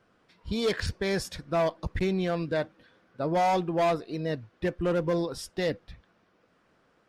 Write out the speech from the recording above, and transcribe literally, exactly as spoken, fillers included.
He expressed the opinion that the world was in a deplorable state.